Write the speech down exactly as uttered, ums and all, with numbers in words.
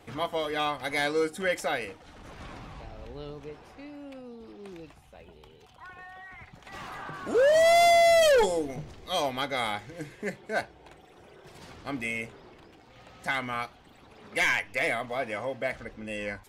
It's my fault, y'all. I got a little too excited. Got a little bit too excited. Woo! Oh my god. I'm dead. Time out. God damn, boy, I did a whole backflip in there.